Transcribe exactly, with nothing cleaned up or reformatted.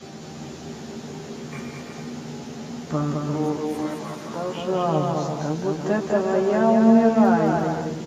Пожалуйста, вот этого я умираю.